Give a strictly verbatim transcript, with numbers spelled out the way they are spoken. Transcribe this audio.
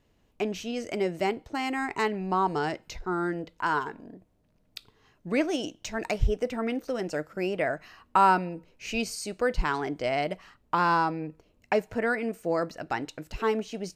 And she's an event planner and mama turned, um, really turned, I hate the term influencer, creator. Um, she's super talented. Um, I've put her in Forbes a bunch of times. She was